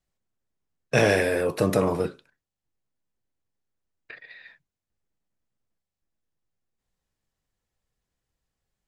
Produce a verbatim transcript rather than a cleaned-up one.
Eh, ottantanove.